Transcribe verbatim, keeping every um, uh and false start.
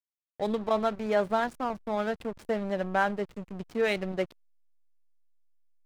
Onu bana bir yazarsan sonra çok sevinirim. Ben de çünkü bitiyor elimdeki.